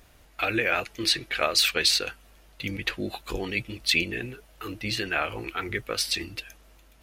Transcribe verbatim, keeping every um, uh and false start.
Alle Arten sind Grasfresser, die mit hochkronigen Zähnen an diese Nahrung angepasst sind.